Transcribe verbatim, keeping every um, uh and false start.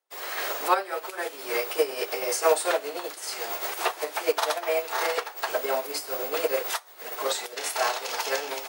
Voglio ancora dire che eh, siamo solo all'inizio, perché chiaramente l'abbiamo visto venire nel corso dell'estate, ma chiaramente